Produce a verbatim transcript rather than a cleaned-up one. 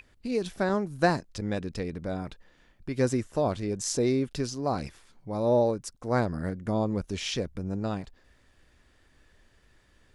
He had found that to meditate about, because he thought he had saved his life, while all its glamour had gone with the ship in the night.